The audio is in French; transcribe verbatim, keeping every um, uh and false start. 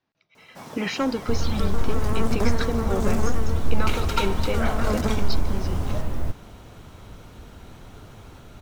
Le champ de possibilités est extrêmement vaste et n'importe quel thème peut être utilisé.